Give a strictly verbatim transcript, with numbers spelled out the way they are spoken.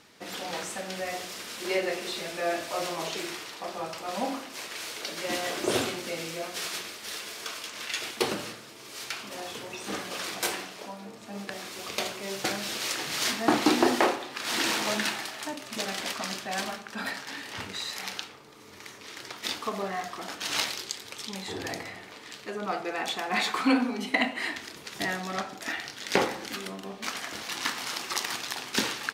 Csomó szemüveg, ugye ezek is ilyen beazonosíthatatlanok, ugye szintén így a belső szemüvegtől kezdve. Hát gyerekek, amit elhagytak, és kabarákat, és üveg. Ez a nagy bevásárláskor ugye elmaradt dolgok.